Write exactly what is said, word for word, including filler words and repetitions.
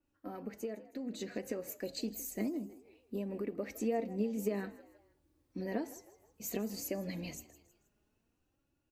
Бахтияр тут же хотел вскочить с сани. Я ему говорю: Бахтияр, нельзя. Он раз и сразу сел на место.